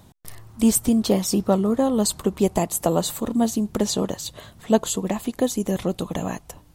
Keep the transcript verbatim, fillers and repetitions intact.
Distingeix i valora les propietats de les formes impressores, flexogràfiques i de rotogravat.